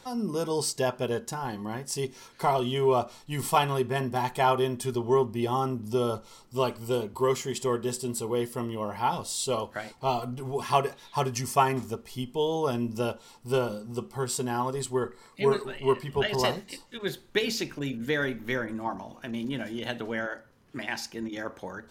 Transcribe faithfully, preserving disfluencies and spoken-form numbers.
One little step at a time, right? See, Carl, you uh, you've finally been back out into the world beyond the like the grocery store distance away from your house. So, right. uh, how did how did you find the people and the the the personalities? Were were, was, were people like polite? Said, it, it was basically very very normal. I mean, you know, you had to wear a mask in the airport.